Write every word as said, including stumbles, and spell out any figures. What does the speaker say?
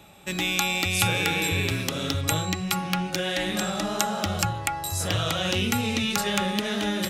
Sarvamangala Sai Jai